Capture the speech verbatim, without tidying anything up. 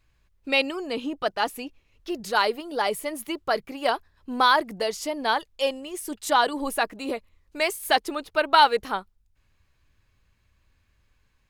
ਮੈਨੂੰ ਨਹੀਂ ਪਤਾ ਸੀ ਕੀ ਡਰਾਈਵਿੰਗ ਲਾਇਸੈਂਸ ਦੀ ਪ੍ਰਕਿਰਿਆ ਮਾਰਗਦਰਸ਼ਨ ਨਾਲ ਇੰਨੀ ਸੁਚਾਰੂ ਹੋ ਸਕਦੀ ਹੈ! ਮੈਂ ਸੱਚਮੁੱਚ ਪ੍ਰਭਾਵਿਤ ਹਾਂ!